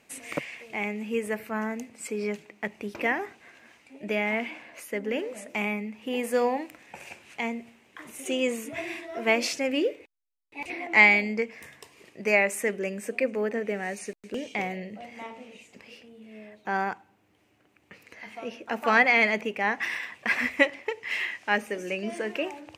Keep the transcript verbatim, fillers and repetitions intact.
and he's Afan, Sijat, Atika, their siblings, and he's Om, and she's Vaishnavi, and their siblings. Okay, both of them are siblings, and uh, Afan and Atika are siblings. Okay.